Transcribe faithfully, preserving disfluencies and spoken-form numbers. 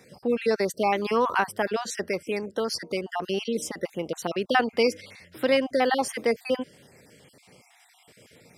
julio de este año hasta los setecientos setenta mil setecientos habitantes frente a las setecientos